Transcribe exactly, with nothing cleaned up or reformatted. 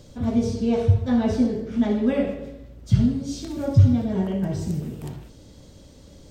받으시기에 합당하신 하나님을 전심으로 찬양을 하는 말씀입니다.